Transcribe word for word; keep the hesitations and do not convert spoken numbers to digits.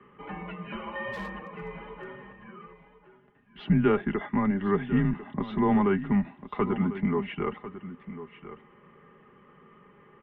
Bismillahirrahmanirrahim. Assalomu alaykum, qadrli tinglovchilar.